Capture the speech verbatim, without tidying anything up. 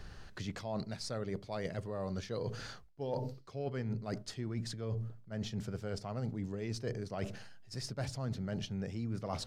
because you can't necessarily apply it everywhere on the show. But Corbyn, like two weeks ago, mentioned for the first time, I think we raised it, it was like, is this the best time to mention that he was the last